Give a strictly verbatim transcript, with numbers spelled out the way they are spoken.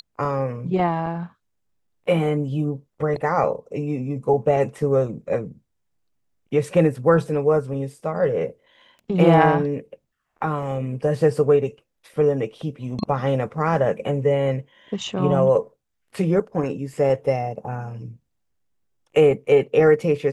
Um, Yeah. and you break out. You you go back to a, a your skin is worse than it was when you started. Yeah. And um that's just a way to for them to keep you buying a product. And then, For you sure. know, to your point, you said that um it it irritates your